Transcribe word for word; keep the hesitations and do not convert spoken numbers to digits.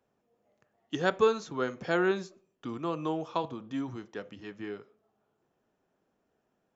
It happens when parents do not know how to deal with their behaviour.